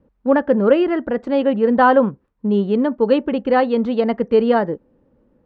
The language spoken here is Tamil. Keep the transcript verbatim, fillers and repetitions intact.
உனக்கு நுரையீரல் பிரச்சனைகள் இருந்தாலும் நீ இன்னும் புகைப்பிடிக்கிறாய் என்று எனக்கு தெரியாது.